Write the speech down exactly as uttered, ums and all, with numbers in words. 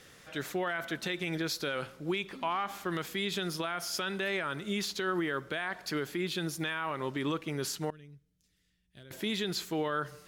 Chapter four, after taking just a week off from Ephesians last Sunday on Easter, we are back to Ephesians now, and we'll be looking this morning at Ephesians four,